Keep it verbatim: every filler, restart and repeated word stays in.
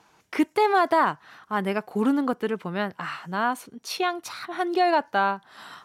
그때마다 아 내가 고르는 것들을 보면 아 나 취향 참 한결같다.